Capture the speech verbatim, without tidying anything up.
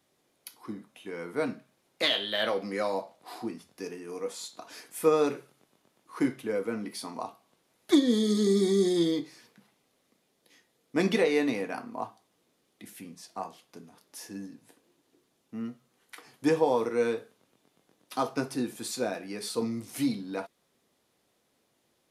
sjuklöven. Eller om jag skiter i att rösta. För sjuklöven liksom va. Men grejen är den va. Det finns alternativ. Mm. Vi har eh, alternativ för Sverige som vill